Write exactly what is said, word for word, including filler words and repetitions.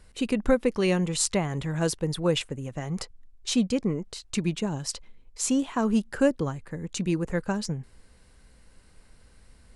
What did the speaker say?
She could perfectly understand her husband's wish for the event. She didn't, to be just, see how he could like her to be with her cousin.